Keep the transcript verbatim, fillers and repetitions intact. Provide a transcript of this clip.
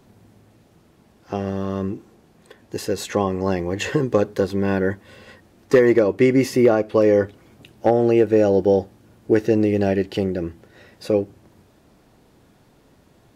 Um, this says strong language, but doesn't matter. There you go. B B C iPlayer, only available within the United Kingdom. So